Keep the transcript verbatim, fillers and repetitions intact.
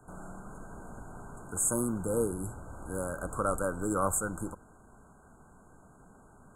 the same day that I put out that video, all of a sudden people